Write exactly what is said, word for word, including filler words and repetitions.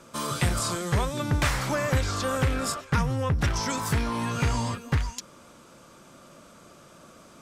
Answer all of my questions. I want the truth from you.